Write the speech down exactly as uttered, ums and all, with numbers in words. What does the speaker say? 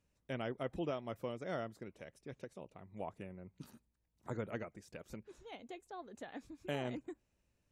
And I, I pulled out my phone. I was like, all right, I'm just going to text. Yeah, I text all the time. Walk in and I got I got these steps. And yeah, text all the time. And